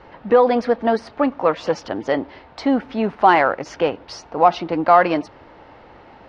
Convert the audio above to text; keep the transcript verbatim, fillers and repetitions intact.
buildings with no sprinkler systems, and too few fire escapes. The Washington Guardian's